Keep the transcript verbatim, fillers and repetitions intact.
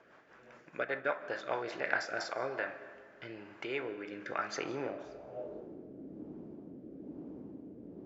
But the doctors always let us ask all them, and they were willing to answer emails.